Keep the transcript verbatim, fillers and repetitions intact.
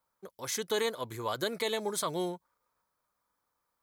अशे तरेन अभिवादन केलें म्हूण सांगूं!